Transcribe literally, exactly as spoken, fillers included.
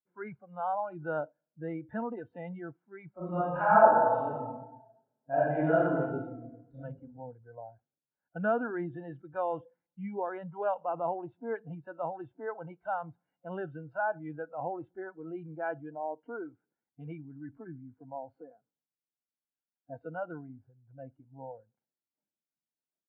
free from not only the, the penalty of sin, you're free from the power of sin. That'd be another reason to make Him Lord of your life. Another reason is because you are indwelt by the Holy Spirit. And He said the Holy Spirit, when He comes and lives inside of you, that the Holy Spirit would lead and guide you in all truth. And He would reprove you from all sin. That's another reason to make Him Lord